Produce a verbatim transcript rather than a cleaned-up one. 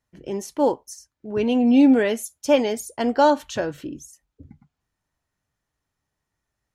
in sports, winning numerous tennis and golf trophies.